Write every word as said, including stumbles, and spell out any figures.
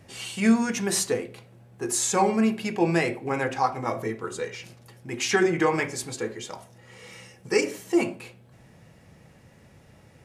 Huge mistake that so many people make when they're talking about vaporization. Make sure that you don't make this mistake yourself. They think